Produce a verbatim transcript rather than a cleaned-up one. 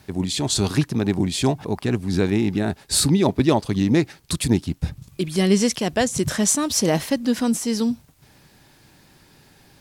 évolution, ce rythme d'évolution auquel vous avez eh bien, soumis, on peut dire entre guillemets, toute une équipe. Eh bien, les escapades, c'est très simple, c'est la fête de fin de saison.